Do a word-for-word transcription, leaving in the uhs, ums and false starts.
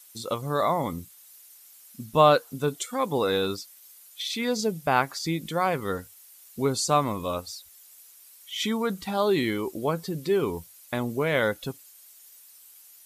of her own. But the trouble is, she is a backseat driver with some of us. She would tell you what to do and where to